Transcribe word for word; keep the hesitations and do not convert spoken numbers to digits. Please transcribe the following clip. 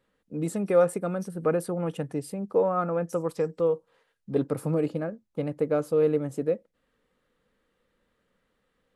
Dicen que básicamente se parece un ochenta y cinco a noventa por ciento del perfume original, que en este caso es el M C T.